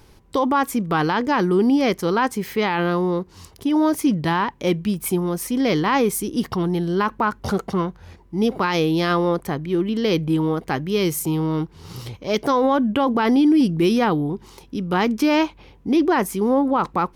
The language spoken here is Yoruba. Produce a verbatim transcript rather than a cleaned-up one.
tó bá ti bàlágà ló ní ẹ̀tọ́ láti fẹ́ ara wọn kí wọ́n sì dá ẹbí tiwọn sílẹ̀ láìsí ìkànnìlápá kankan nípa ẹ̀yà wọn tàbí orílẹ̀-èdè wọn tàbí ẹ̀sìn wọn. Ẹ̀tọ́ wọn dọ́gba nínú ìgbéyàwó, ìbá jẹ́ nígbà tí wọ́n wà papọ̀